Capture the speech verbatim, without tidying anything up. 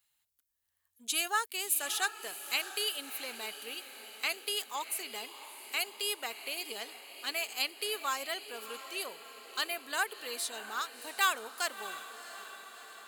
જેવા કે સશક્ત એન્ટી ઇન્ફ્લેમેટરી, એન્ટીઓક્સિડન્ટ, એન્ટીબેક્ટેરિયલ અને એન્ટીવાયરલ પ્રવૃત્તિઓ અને બ્લડ પ્રેશરમાં ઘટાડો કરવો.